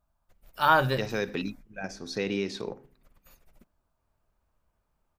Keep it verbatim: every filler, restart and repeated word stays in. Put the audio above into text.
Ah, ya de- sea de películas o series o...